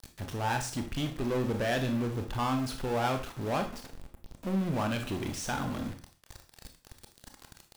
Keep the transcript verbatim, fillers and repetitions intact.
At last you peep below the bed, and with the tongs pull out what? Only one of Gilly's salmon.